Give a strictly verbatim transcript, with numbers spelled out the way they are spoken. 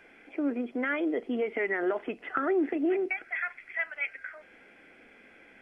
Choose his name that he has had an allotted time for him.